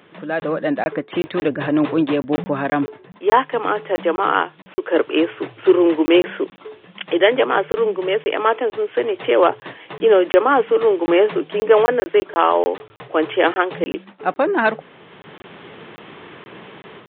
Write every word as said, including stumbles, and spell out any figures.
kula da waɗanda aka ceto daga hannun ƙungiyar Boko Haram. Ya kamata jama'a su karɓe su, su rungume su. Idan jama'a sun rungume su, 'yan matan sun sani cewa you know, jama'a sun rungume su, kin ga wannan zai kawo kwanciyar hankali. A fannin har